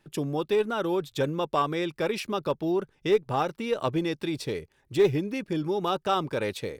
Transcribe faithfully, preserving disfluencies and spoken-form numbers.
ચુમ્મોતેરના રોજ જન્મ પામેલ કરિશ્મા કપૂર એક ભારતીય અભિનેત્રી છે જે હિન્દી ફિલ્મોમાં કામ કરે છે.